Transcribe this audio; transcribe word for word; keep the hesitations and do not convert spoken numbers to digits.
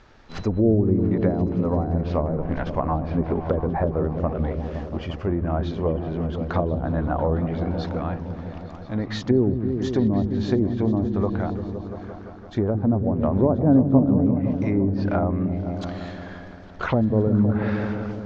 the wall leading you down from the right hand side. I think that's quite nice, and this little bed of heather in front of me, which is pretty nice as well. There's some colour, and then that orange is in the sky, and it's still it's still nice to see, it's still nice to look at. So yeah, that's another one done. Right down in front of me is um, Llangollen